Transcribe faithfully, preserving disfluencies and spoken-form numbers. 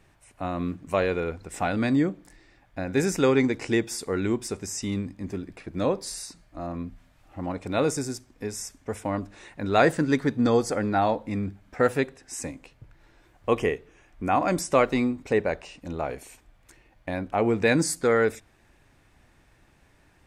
um, via the, the file menu. And this is loading the clips or loops of the scene into Liquid Notes. Um, harmonic analysis is, is performed, and Live and Liquid Notes are now in perfect sync. Okay, now I'm starting playback in Live, and I will then stir